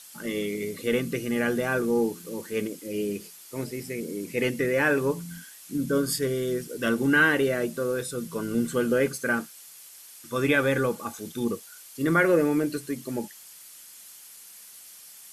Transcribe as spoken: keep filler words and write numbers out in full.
eh, gerente general de algo o gen- eh, ¿cómo se dice? Eh, gerente de algo, entonces de alguna área y todo eso con un sueldo extra, podría verlo a futuro. Sin embargo, de momento estoy como